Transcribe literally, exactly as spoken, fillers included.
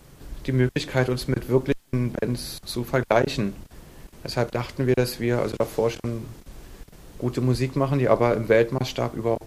die Möglichkeit, uns mit wirklichen Bands zu vergleichen. Deshalb dachten wir, dass wir also davor schon gute Musik machen, die aber im Weltmaßstab überhaupt